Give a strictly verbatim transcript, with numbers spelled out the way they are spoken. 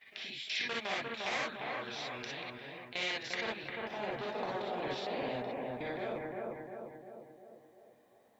he's chewing on cardboard or something, and it's going to be kind of difficult to understand. Here we go.